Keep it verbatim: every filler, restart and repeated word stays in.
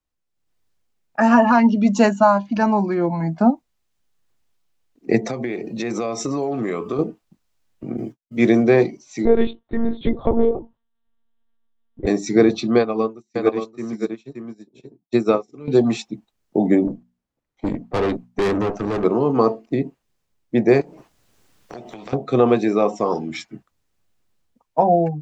Herhangi bir ceza falan oluyor muydu? E tabii cezasız olmuyordu. Birinde sigara içtiğimiz için kamu yani sigara içilmeyen alanda sigara içtiğimiz, sigara içtiğimiz için cezasını ödemiştik. O gün para değerini hatırlamıyorum ama maddi bir de okuldan kınama cezası almıştık. Oo.